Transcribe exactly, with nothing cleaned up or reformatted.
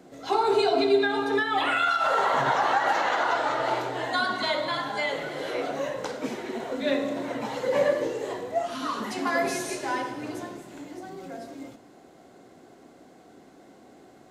Hard heel, give you mouth to mouth. No! Not dead, not dead. We're good. Hey, Harvey, if you die, can we just